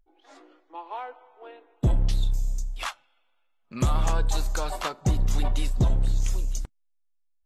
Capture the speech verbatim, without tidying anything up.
My heart went oops, yeah. My heart just got stuck between these notes.